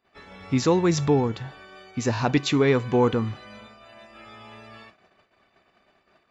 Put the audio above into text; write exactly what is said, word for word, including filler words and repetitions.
He's always bored. He's a habitué of boredom.